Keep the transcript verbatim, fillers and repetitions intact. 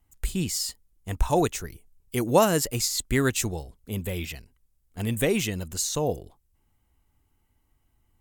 peace, and poetry. It was a spiritual invasion, an invasion of the soul.